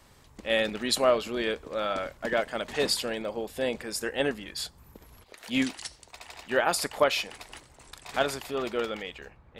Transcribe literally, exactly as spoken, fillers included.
And the reason why I was really, uh, I got kind of pissed during the whole thing, because they're interviews. You, you're asked a question. How does it feel to go to the major?